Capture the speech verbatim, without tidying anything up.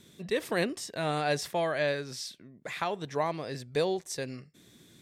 different uh, as far as how the drama is built and